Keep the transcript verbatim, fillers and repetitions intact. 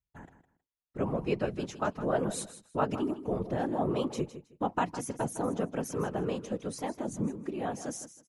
Promovido há vinte e quatro anos, o Agrinho conta anualmente com a participação de aproximadamente oitocentas mil crianças